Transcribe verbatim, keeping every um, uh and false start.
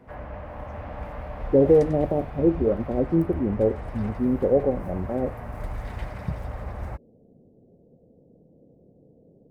有個亞伯喺湖人大專職員度唔見咗個銀包